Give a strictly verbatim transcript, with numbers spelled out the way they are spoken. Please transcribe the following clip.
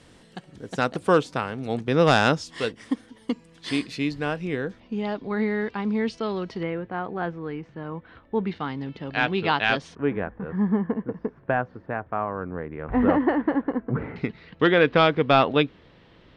It's not the first time. Won't be the last, but she she's not here. Yep, we're here. I'm here solo today without Leslie, so we'll be fine though, Tobin. Absolutely. We got Absol- this. We got this. This is the fastest half hour in radio. So we, we're going to talk about Link